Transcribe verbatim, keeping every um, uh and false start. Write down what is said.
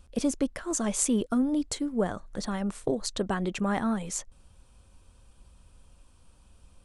It is because I see only too well that I am forced to bandage my eyes.